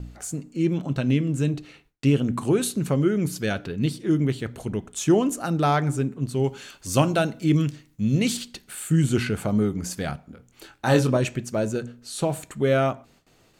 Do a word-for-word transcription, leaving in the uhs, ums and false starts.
eben Unternehmen sind, deren größten Vermögenswerte nicht irgendwelche Produktionsanlagen sind und so, sondern eben nicht physische Vermögenswerte. Also beispielsweise Software,